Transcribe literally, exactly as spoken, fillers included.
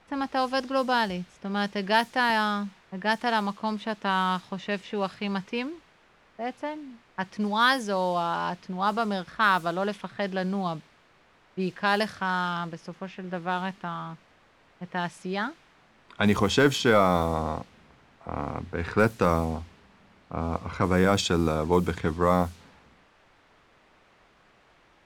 בעצם אתה עובד גלובלית, זאת אומרת, הגעת, הגעת למקום שאתה חושב שהוא הכי מתאים, בעצם. התנועה הזו, התנועה במרחב, הלא לפחד לנוע, בעיקר לך בסופו של דבר את, ה, את העשייה? אני חושב שבהחלט החוויה של לעבוד בחברה,